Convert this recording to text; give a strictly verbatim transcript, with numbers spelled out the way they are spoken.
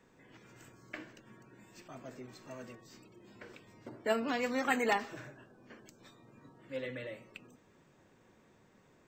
Si Papa Tims, Papa Tims. Yung, yung kanila. Melay, melay.